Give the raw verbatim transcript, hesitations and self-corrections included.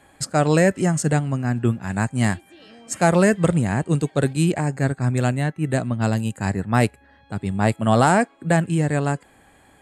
Scarlett yang sedang mengandung anaknya. Scarlett berniat untuk pergi agar kehamilannya tidak menghalangi karir Mike. Tapi Mike menolak dan ia rela